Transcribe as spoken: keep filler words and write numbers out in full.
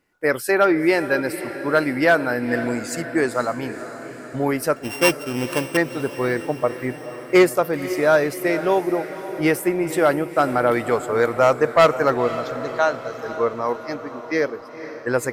Tercera vivienda en estructura liviana en el municipio de Salamina. Muy satisfechos, muy contentos de poder compartir esta felicidad, este logro y este inicio de año tan maravilloso, ¿verdad? De parte de la Gobernación de Caldas, del gobernador Henry Gutiérrez, de la